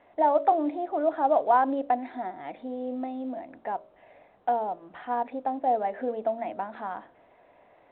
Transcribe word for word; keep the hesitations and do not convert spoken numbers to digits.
แล้วตรงที่คุณลูกค้าบอกว่ามีปัญหาที่ไม่เหมือนกับเอ่อภาพที่ตั้งใจไว้คือมีตรงไหนบ้างคะ